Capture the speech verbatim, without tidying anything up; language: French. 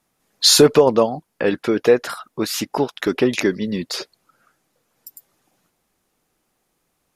Cependant, elle peut être aussi courte que quelques minutes.